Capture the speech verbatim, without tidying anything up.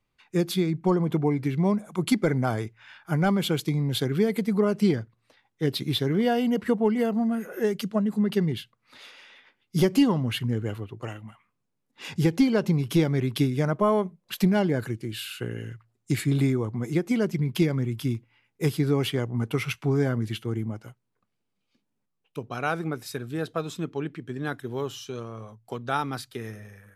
Έτσι, η πόλεμη των πολιτισμών από εκεί περνάει, ανάμεσα στην Σερβία και την Κροατία. Έτσι, η Σερβία είναι πιο πολύ εκεί που ανήκουμε κι εμείς. Γιατί όμως συνέβη αυτό το πράγμα? Γιατί η Λατινική Αμερική, για να πάω στην άλλη άκρη της ε, υφηλίου, γιατί η Λατινική Αμερική έχει δώσει πούμε, τόσο σπουδαία μυθιστορήματα? Το παράδειγμα της Σερβίας πάντως είναι πολύ πιο, επειδή είναι ακριβώς ε, κοντά μας και